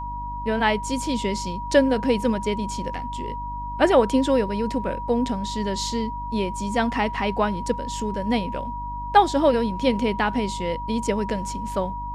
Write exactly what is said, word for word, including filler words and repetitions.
原来机器学习真的可以这么接地气的感觉。而且我听说有个 YouTuber 工程师的诗也即将开拍关于这本书的内容，到时候有影片可以搭配学，理解会更轻松。